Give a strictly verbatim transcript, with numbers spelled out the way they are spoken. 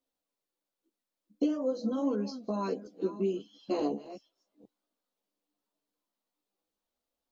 There was no respite to be had.